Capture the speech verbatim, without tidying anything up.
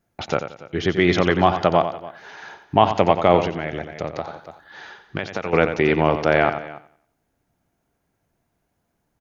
yhdeksänkymmentäviisi oli mahtava, mahtava kausi meille tuota, mestaruuden tiimoilta ja